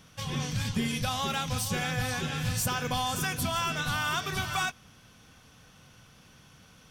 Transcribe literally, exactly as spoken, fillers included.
دیدارم باشه سرباز تو هم امر بفرما